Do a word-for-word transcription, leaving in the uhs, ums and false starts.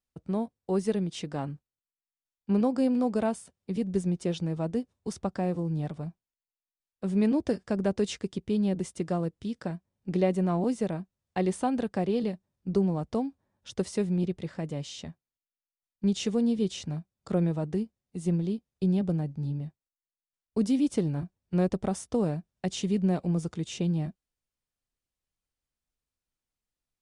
Дно озера Мичиган. Много и много раз вид безмятежной воды успокаивал нервы. В минуты, когда точка кипения достигала пика, глядя на озеро, Алессандро Карелли думал о том, что все в мире приходяще. Ничего не вечно, кроме воды, земли и неба над ними. Удивительно, но это простое, очевидное умозаключение